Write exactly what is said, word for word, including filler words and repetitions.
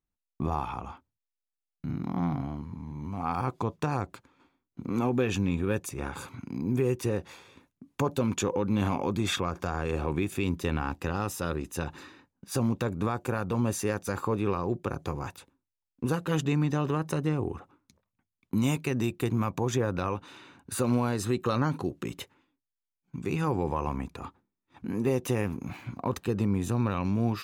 Váhala. No, ako tak? O bežných veciach. Viete, po tom, čo od neho odišla tá jeho vyfintená krásavica, som mu tak dvakrát do mesiaca chodila upratovať. Za každý mi dal dvadsať eur. Niekedy, keď ma požiadal, som mu aj zvykla nakúpiť. Vyhovovalo mi to. Viete, odkedy mi zomrel muž,